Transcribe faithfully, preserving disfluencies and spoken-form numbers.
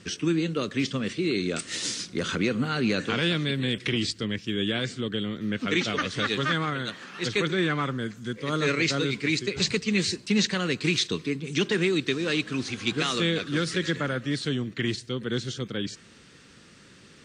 Estuve viendo a Cristo Mejide y a, y a Javier Nar y a todos. Ahora llámeme Cristo Mejide, ya es lo que me faltaba. O sea, después de llamarme, es después que, de, llamarme de todas las vocales, Cristo, es que tienes, tienes cara de Cristo. Yo te veo y te veo ahí crucificado. Yo sé, yo sé que para ti soy un Cristo, pero eso es otra historia.